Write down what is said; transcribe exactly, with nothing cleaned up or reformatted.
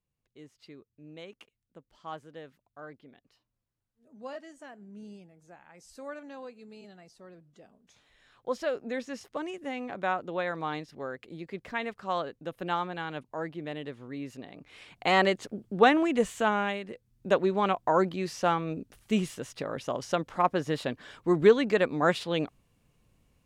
is to make the positive argument. What does that mean exactly? I sort of know what you mean, and I sort of don't. Well, so there's this funny thing about the way our minds work. You could kind of call it the phenomenon of argumentative reasoning. And it's when we decide that we want to argue some thesis to ourselves, some proposition, we're really good at marshaling